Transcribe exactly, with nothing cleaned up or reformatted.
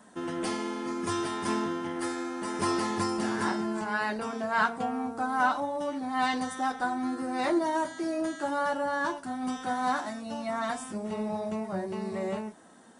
Nangalon akong kaulan sa kanggalating karakang kaaya sunguan